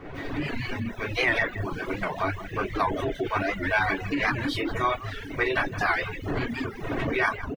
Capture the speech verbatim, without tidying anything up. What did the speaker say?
มันแย่ไปหมดเลยมันแบบว่าเราควบคุมอะไรไม่ได้ทุกอย่างที่คิดก็ไม่ได้ดั่งใจทุกอย่าง